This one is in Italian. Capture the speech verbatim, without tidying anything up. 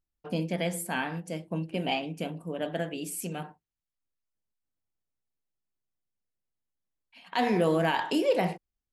Interessante, complimenti ancora, bravissima. Allora, io in realtà